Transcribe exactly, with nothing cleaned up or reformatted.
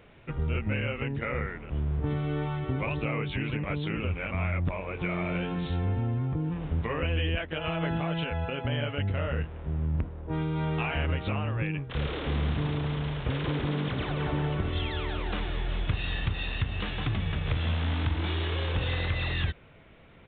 that may have occurred whilst I was using my pseudonym. I apologize for any economic hardship that may have occurred. I am exonerated.